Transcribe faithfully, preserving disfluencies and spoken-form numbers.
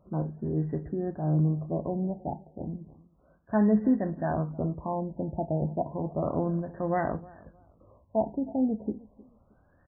like these appear down into their own reflections, can they see themselves in palms and pebbles that hold their own little world? What do tiny